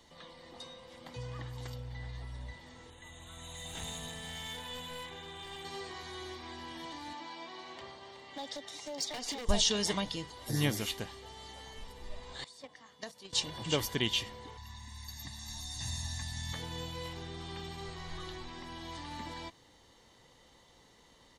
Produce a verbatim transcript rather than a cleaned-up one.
Спасибо большое за макет. Не за что. До встречи. До встречи.